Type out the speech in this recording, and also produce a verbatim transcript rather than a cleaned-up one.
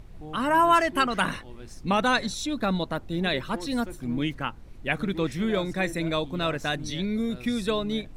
現れたのだ。まだいっしゅうかんも経っていないはちがつむいか、ヤクルトじゅうよんかい戦が行われた神宮球場に